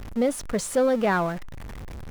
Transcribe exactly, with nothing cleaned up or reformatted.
Miss Priscilla Gower.